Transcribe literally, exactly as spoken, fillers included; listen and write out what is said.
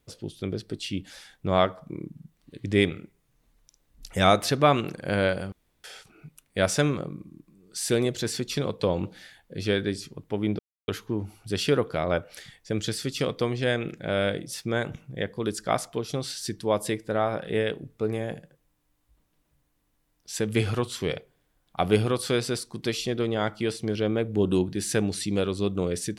spoustu nebezpečí. No a kdy já třeba, já jsem silně přesvědčen o tom, že teď odpovím trošku ze široka, ale jsem přesvědčen o tom, že jsme jako lidská společnost v situaci, která je úplně se vyhrocuje. A vyhrocuje se skutečně do nějakého, směřujeme k bodu, kdy se musíme rozhodnout, jestli